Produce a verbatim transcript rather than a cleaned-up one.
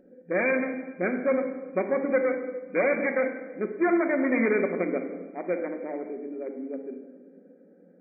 දැන් පැන්සල සපොතු දෙක බෑග් එක මුස්ලිම්මගේ මිනිහිරේට පටන් ගත්තා. අපේ ජනතාවට දෙන්නලා ජීවත් වෙන්න.